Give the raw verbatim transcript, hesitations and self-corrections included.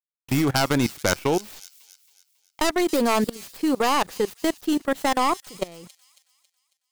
Do you have any specials? Everything on these two racks is fifteen percent off today.